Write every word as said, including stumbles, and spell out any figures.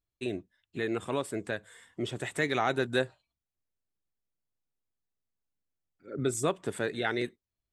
لان خلاص انت مش هتحتاج العدد ده. بالظبط، فيعني